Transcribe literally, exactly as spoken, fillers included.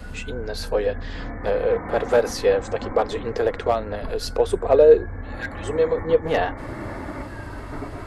inne swoje perwersje w taki bardziej intelektualny sposób, ale jak rozumiem, nie mnie.